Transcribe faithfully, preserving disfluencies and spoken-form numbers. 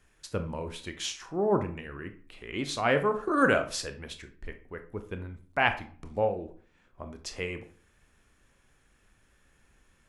"It's the most extraordinary case I ever heard of," said Mister Pickwick, with an emphatic blow on the table.